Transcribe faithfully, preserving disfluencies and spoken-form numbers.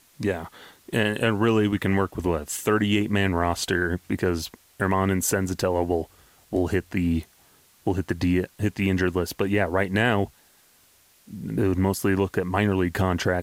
Yeah. And, and really, we can work with what, thirty-eight man roster, because Herman and Senzatella will will hit the will hit the D, hit the injured list. But yeah, right now, they would mostly look at minor league contracts.